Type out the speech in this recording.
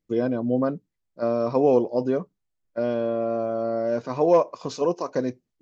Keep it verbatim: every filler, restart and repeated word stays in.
يعني عموما، آه، هو والقاضية. آه، فهو خسارتها كانت